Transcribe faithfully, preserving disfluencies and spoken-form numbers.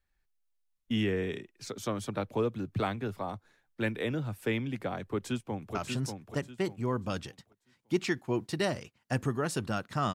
i, øh, som, som der er prøvet at blive planket fra. Blandt andet har Family Guy på et tidspunkt... På et tidspunkt, på et tidspunkt, that fit your budget. Get your quote today at Progressive dot com.